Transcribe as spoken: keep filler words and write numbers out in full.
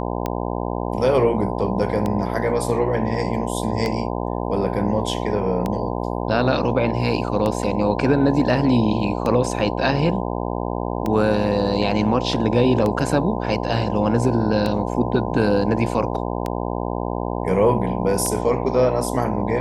لا يا راجل، طب ده كان حاجة مثلا ربع نهائي، نص نهائي، ولا كان ماتش كده نقط؟ لا لا، ربع نهائي خلاص. يعني هو كده النادي الاهلي خلاص هيتأهل. ويعني الماتش اللي جاي لو كسبه هيتأهل. هو نازل المفروض ضد نادي فاركو. يا راجل، بس فاركو ده انا اسمع انه جامد.